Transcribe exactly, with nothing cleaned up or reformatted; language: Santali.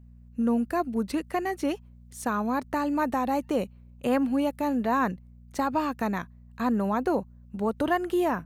ᱱᱚᱝᱠᱟ ᱵᱩᱡᱷᱟᱹᱜ ᱠᱟᱱᱟ ᱡᱮ ᱥᱟᱶᱟᱨ ᱛᱟᱞᱢᱟ ᱫᱟᱨᱟᱭᱛᱮ ᱮᱢ ᱦᱩᱭ ᱟᱠᱟᱱ ᱨᱟᱱ ᱪᱟᱵᱟ ᱟᱠᱟᱱᱟ ᱟᱨ ᱱᱚᱶᱟ ᱫᱚ ᱵᱚᱛᱚᱨᱟᱱ ᱜᱮᱭᱟ ᱾